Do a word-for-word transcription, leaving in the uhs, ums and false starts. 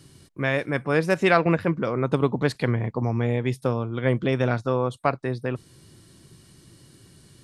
¿Me, me puedes decir algún ejemplo? No te preocupes que me, como me he visto el gameplay de las dos partes del...